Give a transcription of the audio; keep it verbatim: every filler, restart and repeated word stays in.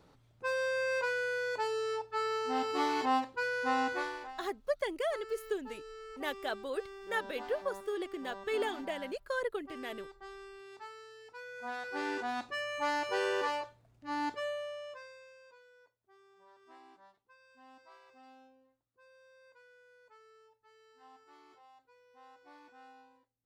అద్భుతంగా అనిపిస్తుంది! నా కప్బోర్డ్ నా బెడ్రూమ్ వస్తువులకు నప్పేలా ఉండాలని కోరుకుంటున్నాను.